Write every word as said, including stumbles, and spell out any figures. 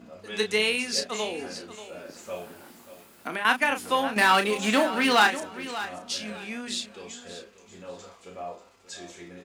the days of old. I mean, I've got a phone now, and you, you don't realize you use. After about two, three minutes.